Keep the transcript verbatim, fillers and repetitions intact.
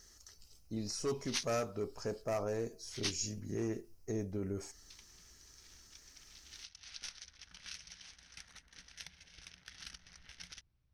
Il s'occupa de préparer ce gibier et de le faire.